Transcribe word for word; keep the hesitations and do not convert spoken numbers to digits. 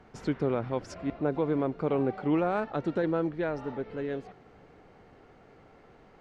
Strój to lachowski. Na głowie mam koronę króla, a tutaj mam gwiazdę betlejemską.